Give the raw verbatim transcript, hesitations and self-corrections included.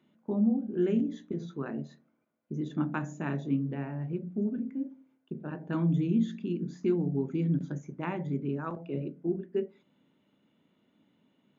como leis pessoais. Existe uma passagem da República que Platão diz que o seu governo, sua cidade ideal, que é a República,